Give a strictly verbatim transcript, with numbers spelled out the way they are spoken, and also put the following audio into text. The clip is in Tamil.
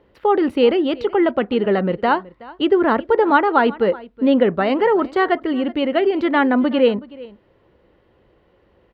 ஆக்ஸ்போர்டில் சேர ஏற்றுக்கொள்ளப்பட்டீர்கள் அமிர்தா. இது ஒரு அற்புதமான வாய்ப்பு. நீங்கள் பயங்கர உற்சாகத்தில் இருப்பீர்கள் என்று நான் நம்புகிறேன்.